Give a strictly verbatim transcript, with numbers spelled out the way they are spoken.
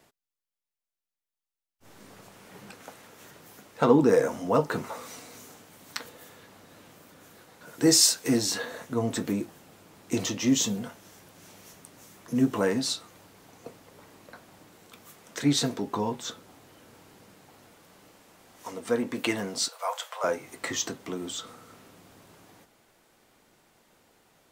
Hello there and welcome. This is going to be introducing new players, three simple chords on the very beginnings of how to play acoustic blues.